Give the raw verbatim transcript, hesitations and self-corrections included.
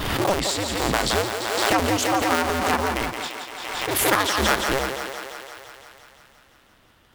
conhecido no Brasil e alguns provaram internamente. O frágil